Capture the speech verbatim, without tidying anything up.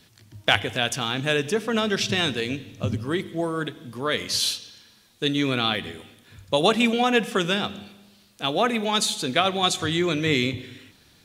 back at that time, had a different understanding of the Greek word grace than you and I do. But what he wanted for them, now what he wants and God wants for you and me